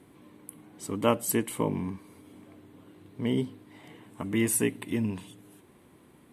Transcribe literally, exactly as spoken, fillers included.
So that's it from me, a basic in